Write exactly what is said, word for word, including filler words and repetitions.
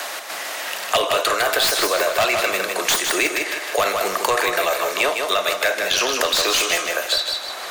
El patronat es trobarà vàlidament constituït quan concorrin a la reunió la meitat més un dels seus membres.